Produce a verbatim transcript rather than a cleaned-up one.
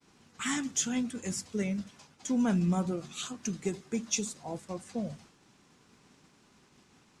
I am trying to explain to my mother how to get pictures off her phone.